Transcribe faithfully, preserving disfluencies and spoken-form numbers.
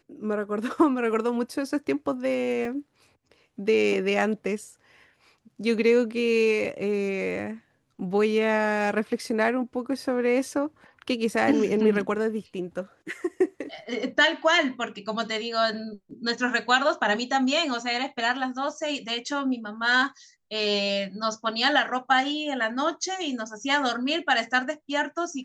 Me recordó, me recordó mucho esos tiempos de, de, de antes. Yo creo que eh, voy a reflexionar un poco sobre eso, que quizás en, mi- en mi recuerdo es distinto. Eh, Tal cual, porque como te digo, en nuestros recuerdos para mí también, o sea, era esperar las doce y de hecho mi mamá eh, nos ponía la ropa ahí en la noche y nos hacía dormir para estar despiertos y